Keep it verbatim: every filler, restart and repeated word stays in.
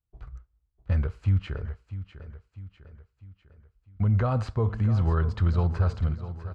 and a future. When God spoke these words to his Old Testament